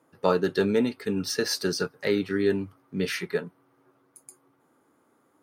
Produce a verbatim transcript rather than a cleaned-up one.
By the Dominican Sisters of Adrian, Michigan.